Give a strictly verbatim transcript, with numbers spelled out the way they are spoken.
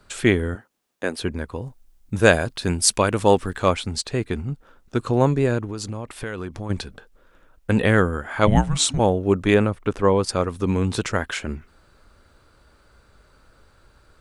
Fear, answered Nicholl, that, in spite of all precautions taken, the Columbiad was not fairly pointed. An error, however small, would be enough to throw us out of the moon's attraction.